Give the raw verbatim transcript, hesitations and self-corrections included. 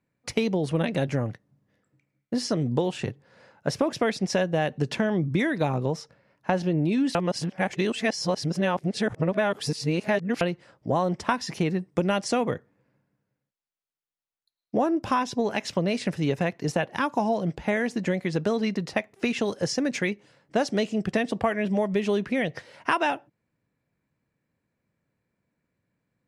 tables when I got drunk. This is some bullshit. A spokesperson said that the term beer goggles has been used while intoxicated but not sober. One possible explanation for the effect is that alcohol impairs the drinker's ability to detect facial asymmetry, thus making potential partners more visually appealing. How about